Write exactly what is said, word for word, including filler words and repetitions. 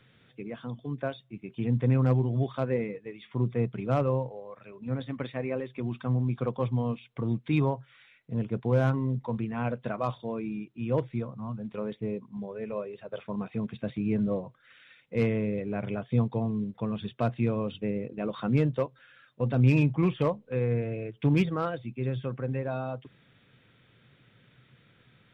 que viajan juntas y que quieren tener una burbuja de, de disfrute privado, o reuniones empresariales que buscan un microcosmos productivo en el que puedan combinar trabajo y, y ocio, ¿no? Dentro de ese modelo y esa transformación que está siguiendo eh, la relación con, con los espacios de, de alojamiento. O también incluso eh, tú misma, si quieres sorprender a tu